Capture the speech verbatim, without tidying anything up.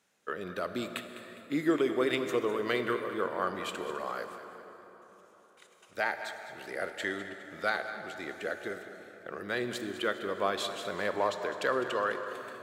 in Dabiq, eagerly waiting for the remainder of your armies to arrive. That was the attitude, that was the objective, and remains the objective of ISIS. They may have lost their territory,